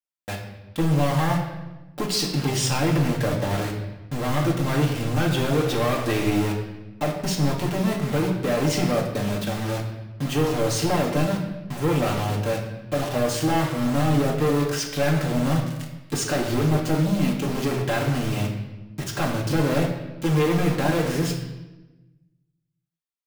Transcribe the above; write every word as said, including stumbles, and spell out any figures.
تم وہاں کچھ ڈیسائیڈ نہیں کر پا رہے، وہاں تو تمہاری ہمت جو ہے وہ جواب دے رہی ہے۔ اب اس موقع پہ میں ایک بڑی پیاری سی بات کہنا چاہوں گا، جو حوصلہ ہوتا ہے نا وہ لانا ہوتا ہے، اور حوصلہ ہونا یا پھر ایک اسٹرینتھ ہونا اس کا یہ مطلب نہیں ہے کہ مجھے ڈر نہیں ہے، اس کا مطلب ہے کہ میرے میں ڈر ایگزسٹ